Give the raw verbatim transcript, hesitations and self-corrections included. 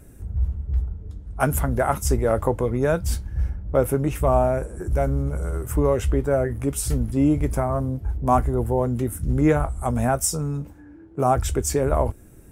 Anfang der achtziger kooperiert, weil für mich war dann früher oder später Gibson die Gitarrenmarke geworden, die mir am Herzen lag, speziell auch